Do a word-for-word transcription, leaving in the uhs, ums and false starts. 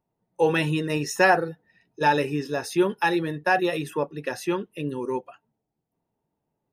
homogeneizar la legislación alimentaria y su aplicación en Europa.